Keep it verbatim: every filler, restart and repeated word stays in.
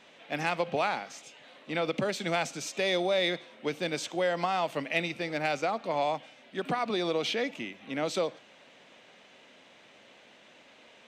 and have a blast. You know, the person who has to stay away within a square mile from anything that has alcohol, you're probably a little shaky, you know? So